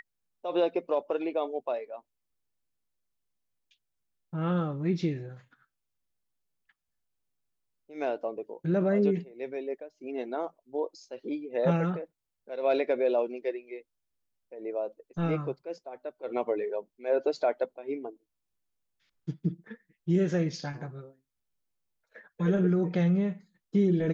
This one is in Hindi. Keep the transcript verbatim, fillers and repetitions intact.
तब जाके प्रॉपरली काम हो पाएगा। हाँ वही चीज है। नहीं, मैं बताऊँ देखो, मतलब आ, जो भाई। ठेले वेले का सीन है ना, वो सही है, बट हाँ घर वाले कभी अलाउ नहीं करेंगे। पहली बात है, इसलिए खुद हाँ। का स्टार्टअप करना पड़ेगा। मेरा तो स्टार्टअप का ही मन ये सही है। हाँ, स्टार्टअप है भाई। मतलब लोग कहेंगे कि